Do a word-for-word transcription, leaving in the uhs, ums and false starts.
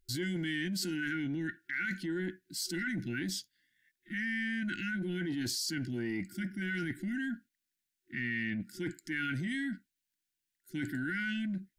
zoom in so that I have a more accurate starting place. And I'm going to just simply click there in the corner and click down here, click around,